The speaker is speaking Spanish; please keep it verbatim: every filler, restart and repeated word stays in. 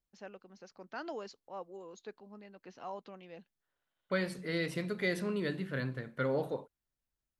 O sea, lo que me estás contando, o es, o, o estoy confundiendo que es a otro nivel. Pues eh, siento que es a un nivel diferente, pero ojo.